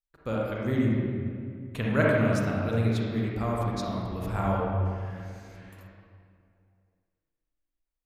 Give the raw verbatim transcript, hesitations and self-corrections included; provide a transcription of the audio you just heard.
but I really can recognize that. I think it's a really powerful example of how